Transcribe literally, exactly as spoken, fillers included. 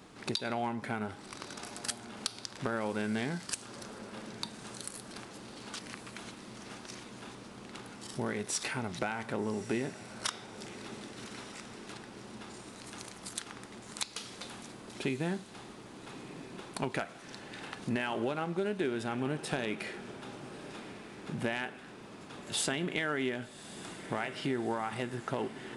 Get that arm kind of barreled in there where it's kind of back a little bit. See that? Okay. Now what I'm going to do is I'm going to take that same area right here where I had the coat.